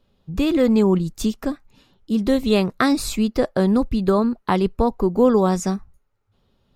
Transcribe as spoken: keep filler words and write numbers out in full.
Dès le Néolithique, il devient ensuite un oppidum à l'époque gauloise.